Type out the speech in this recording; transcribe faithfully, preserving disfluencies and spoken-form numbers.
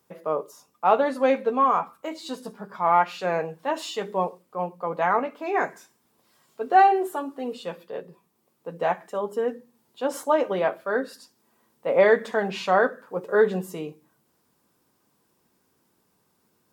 lifeboats. Others wave them off. It's just a precaution. This ship won't, won't go down. It can't. But then something shifted. The deck tilted, just slightly at first. The air turned sharp with urgency.